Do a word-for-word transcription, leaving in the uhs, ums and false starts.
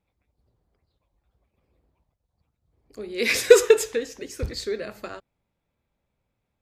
Oh je, das ist natürlich nicht so die schöne Erfahrung.